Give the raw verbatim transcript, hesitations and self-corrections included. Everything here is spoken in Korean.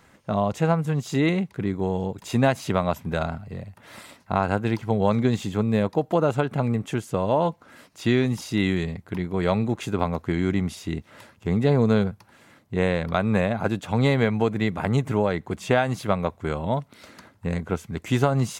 어, 최삼순 씨, 그리고 진아 씨 반갑습니다. 예. 아, 다들 이렇게 보면 원근 씨 좋네요. 꽃보다 설탕님 출석. 지은 씨, 그리고 영국 씨도 반갑고요. 유림 씨. 굉장히 오늘, 예, 맞네. 아주 정예 멤버들이 많이 들어와 있고, 지한 씨 반갑고요. 예, 그렇습니다. 귀선 씨.